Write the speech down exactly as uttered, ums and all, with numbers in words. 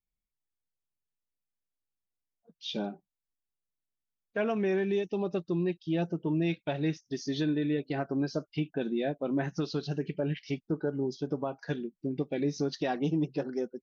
अच्छा, चलो मेरे लिए तो मतलब तुमने किया तो तुमने एक पहले डिसीजन ले लिया कि हाँ तुमने सब ठीक कर दिया है, पर मैं तो सोचा था कि पहले ठीक तो कर लूँ, उस पे तो बात कर लूँ। तुम तो पहले ही सोच के आगे ही निकल गए थे।